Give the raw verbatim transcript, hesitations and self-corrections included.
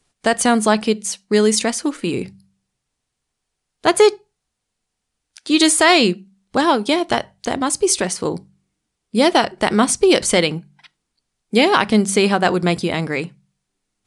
That sounds like it's really stressful for you. That's it. You just say, wow, yeah, that, that must be stressful. Yeah, that, that must be upsetting. Yeah, I can see how that would make you angry.